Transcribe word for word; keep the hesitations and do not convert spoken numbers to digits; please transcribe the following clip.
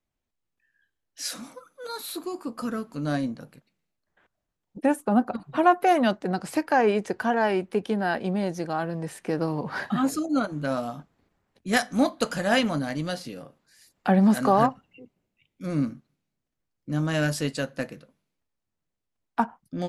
そんなすごく辛くないんだけど。ですか？なんか、ハラペーニョってなんか世界一辛い的なイメージがあるんですけど、ああ、そうなんだ。いや、もっと辛いものありますよ。ありますあの、は、か？うん。名前忘れちゃったけど。あ、も